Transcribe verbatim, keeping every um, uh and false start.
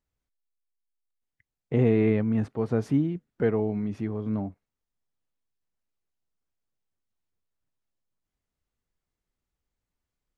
Eh, mi esposa sí, pero mis hijos no.